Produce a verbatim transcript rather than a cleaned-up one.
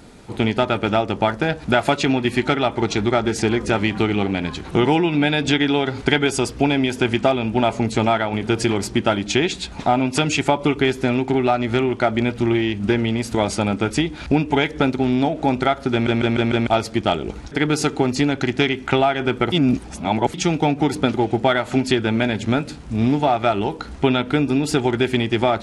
Oportunitatea, pe de altă parte, de a face modificări la procedura de selecție a viitorilor manageri. Rolul managerilor, trebuie să spunem, este vital în buna funcționare a unităților spitalicești. Anunțăm și faptul că este în lucru la nivelul cabinetului de ministru al sănătății un proiect pentru un nou contract de membre al spitalelor. Trebuie să conțină criterii clare de performanță. Am niciun concurs pentru ocuparea funcției de management nu va avea loc până când nu se vor definitiva